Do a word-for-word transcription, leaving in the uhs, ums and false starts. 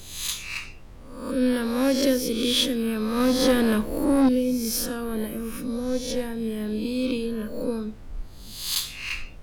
Na moja zidisha mia moja na kumi ni sawa na elfu moja mia mbili na kumi.